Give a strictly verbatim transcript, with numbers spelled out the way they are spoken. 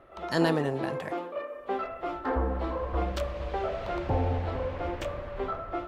and I'm an inventor.